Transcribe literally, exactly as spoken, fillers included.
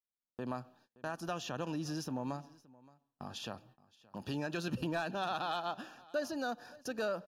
对吗？大家知道 shalom 的意思是什么吗？啊，shalom， 平安就是平安啊。但是呢，这个